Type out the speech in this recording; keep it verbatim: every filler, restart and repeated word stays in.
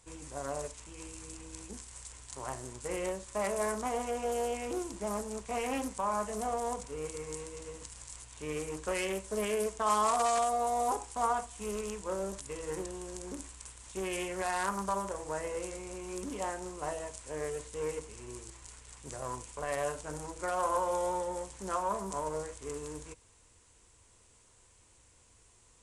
the king. When this fair maiden came for to know this, she quickly thought what she would do. She rambled away and left her city, those pleasant groves no more to be.